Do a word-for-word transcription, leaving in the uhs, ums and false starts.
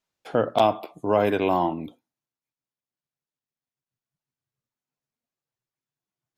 Per op ride along.